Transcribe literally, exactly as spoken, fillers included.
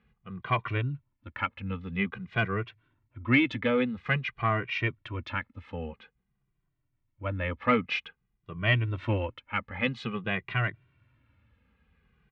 and Coquelin, the captain of the new Confederate, agreed to go in the French pirate ship to attack the fort. When they approached, the men in the fort, apprehensive of their character,